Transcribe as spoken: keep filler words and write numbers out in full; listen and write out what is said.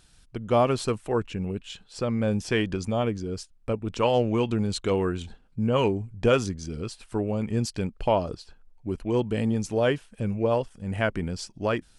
the goddess of fortune, which some men say does not exist, but which all wilderness goers know does exist, for one instant paused. With Will Banion's life and wealth and happiness, light